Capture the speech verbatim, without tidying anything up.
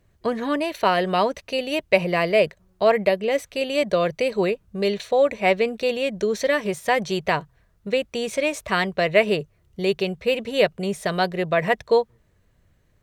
उन्होंने फ़ालमाउथ के लिए पहला लेग और डगलस के लिए दौड़ते हुए मिलफ़ोर्ड हैवन के लिए दूसरा हिस्सा जीता, वे तीसरे स्थान पर रहे, लेकिन फिर भी अपनी समग्र बढ़त को